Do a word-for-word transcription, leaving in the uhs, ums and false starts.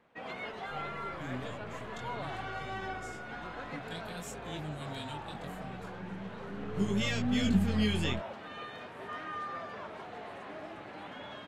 Protect us even when we're not at the front. Who hear beautiful music.